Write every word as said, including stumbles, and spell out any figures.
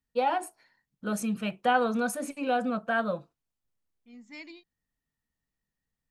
días los infectados. No sé si lo has notado. ¿En serio?